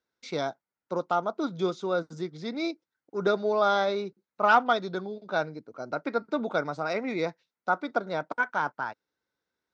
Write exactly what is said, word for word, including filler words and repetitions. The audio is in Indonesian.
Ya, terutama tuh Joshua Zirkzee ini udah mulai ramai didengungkan gitu kan, tapi tentu bukan masalah M U ya, tapi ternyata katanya